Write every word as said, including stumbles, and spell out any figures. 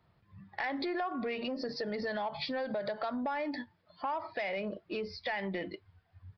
Anti-lock braking system is an optional but a combined half fairing is standard.